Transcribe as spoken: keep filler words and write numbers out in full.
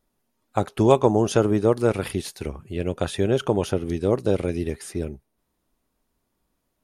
Actúa como un servidor de registro y en ocasiones como servidor de redirección.